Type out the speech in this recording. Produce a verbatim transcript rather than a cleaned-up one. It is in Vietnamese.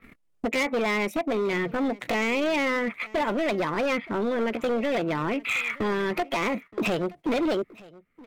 Thật ra thì là sếp mình là có một cái, uh, ổng rất là giỏi nha, ổng marketing rất là giỏi, uh, tất cả hiện đến hiện